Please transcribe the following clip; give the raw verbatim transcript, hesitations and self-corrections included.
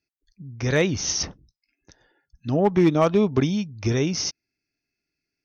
Greis. Nå begynner du å bli greis.